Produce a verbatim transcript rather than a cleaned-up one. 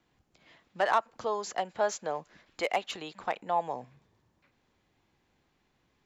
But up close and personal they're actually quite normal.